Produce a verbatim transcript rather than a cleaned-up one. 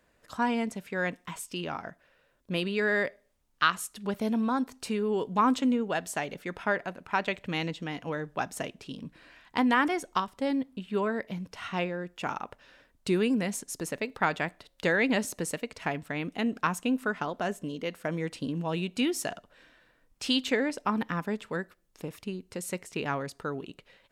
clients, if you're an S D R. Maybe you're asked within a month to launch a new website if you're part of the project management or website team. And that is often your entire job, doing this specific project during a specific time frame and asking for help as needed from your team while you do so. Teachers on average work fifty to sixty hours per week.